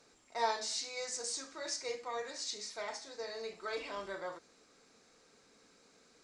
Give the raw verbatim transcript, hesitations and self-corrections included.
And she is a super escape artist. She's faster than any greyhound I've ever